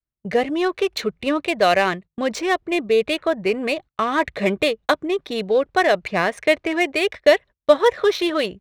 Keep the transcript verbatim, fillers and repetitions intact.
गर्मियों की छुट्टियों के दौरान मुझे अपने बेटे को दिन में आठ घंटे अपने कीबोर्ड पर अभ्यास करते हुए देखकर बहुत खुशी हुई।